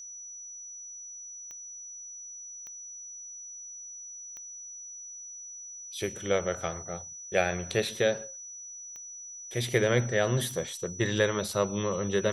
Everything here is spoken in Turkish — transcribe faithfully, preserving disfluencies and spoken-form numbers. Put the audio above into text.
Teşekkürler be kanka. Yani keşke keşke demek de yanlış da işte birileri mesela bunu önceden